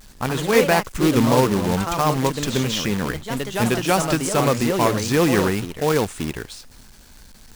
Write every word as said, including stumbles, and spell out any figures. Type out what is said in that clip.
On his way back through the motor room, Tom looked to the machinery and adjusted some of the auxiliary oil feeders.